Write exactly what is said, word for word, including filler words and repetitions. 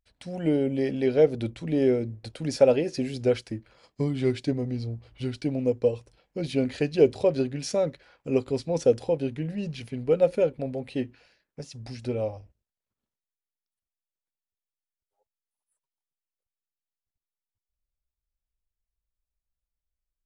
Tous le- les, les rêves de tous les, euh, de tous les salariés, c'est juste d'acheter. Oh, j'ai acheté ma maison, j'ai acheté mon appart. Oh, j'ai un crédit à trois virgule cinq, alors qu'en ce moment c'est à trois virgule huit. J'ai fait une bonne affaire avec mon banquier. Vas-y, bouge de là.